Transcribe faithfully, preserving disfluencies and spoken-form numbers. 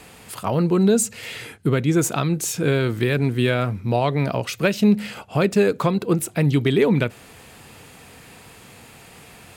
Frauenbundes. Über dieses Amt äh, werden wir morgen auch sprechen. Heute kommt uns ein Jubiläum dazu.